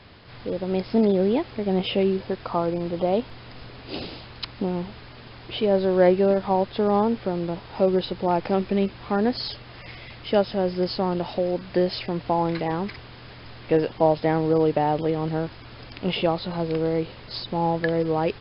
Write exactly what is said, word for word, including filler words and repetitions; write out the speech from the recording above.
Little Miss Amelia. We're going to show you her carding today. Now, she has a regular halter on from the Hoger Supply Company harness. She also has this on to hold this from falling down, because it falls down really badly on her. And she also has a very small, very light